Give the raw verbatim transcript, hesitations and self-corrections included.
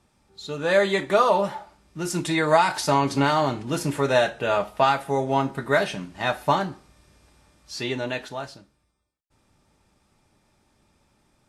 So there you go. Listen to your rock songs now and listen for that uh, five four one progression. Have fun. See you in the next lesson.